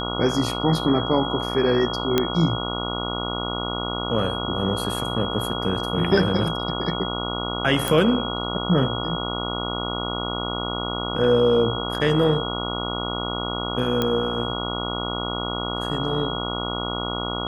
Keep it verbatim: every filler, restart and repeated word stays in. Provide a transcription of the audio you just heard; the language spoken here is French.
Vas-y, je pense qu'on n'a pas encore fait la lettre I. Ouais, bah non, c'est sûr qu'on n'a pas fait la lettre I. Ouais, merde. iPhone. Euh, prénom. Euh, prénom.